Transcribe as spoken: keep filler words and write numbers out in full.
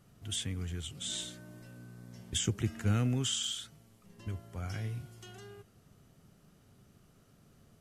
do Senhor Jesus. E suplicamos, meu Pai,